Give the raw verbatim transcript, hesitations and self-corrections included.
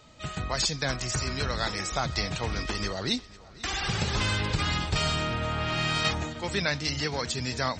ဝါရှင်တန် ဒီ စီ မြို့တော်ကနေစတင်ထုတ်လွှင့်ပေးနေပါပြီ။ကိုဗစ် ၁၉ အရေးပေါ်အခြေအနေကြောင့်